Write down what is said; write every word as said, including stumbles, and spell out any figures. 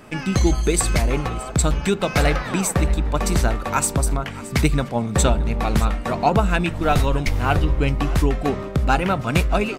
Twenty को best variant छ त्यो तपाईलाई बीस देखि पच्चीस हजार को आसपासमा देख्न पाउनुहुन्छ नेपालमा। र अब हामी कुरा गरौँ नार्जो ट्वेंटी प्रो को बारेमा भने अहिले